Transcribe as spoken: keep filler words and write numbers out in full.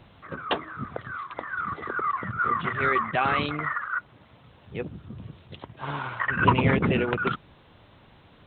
Did you hear it dying? Yep. I'm getting irritated with this.